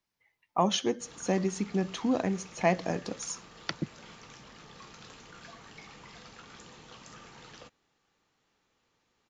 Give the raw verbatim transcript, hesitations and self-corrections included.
Auschwitz sei die Signatur eines Zeitalters.